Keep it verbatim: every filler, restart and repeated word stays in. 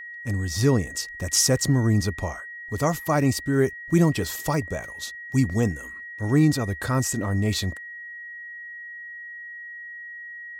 and resilience that sets Marines apart. With our fighting spirit, we don't just fight battles, we win them. Marines are the constant our nation...